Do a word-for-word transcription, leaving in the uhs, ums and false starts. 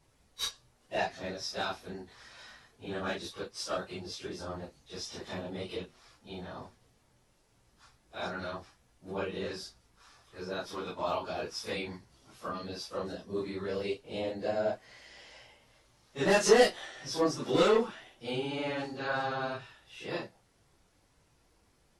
that kind of stuff. And, you know, I just put Stark Industries on it just to kind of make it, you know, I don't know what it is, because that's where the bottle got its fame from, is from that movie, really. And, uh, and that's it. This one's the blue, and, uh, shit.